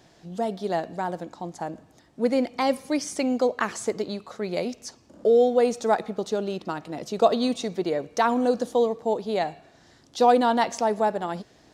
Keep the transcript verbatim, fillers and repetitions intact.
Regular, relevant content. Within every single asset that you create, always direct people to your lead magnet. You've got a YouTube video, download the full report here. Join our next live webinar.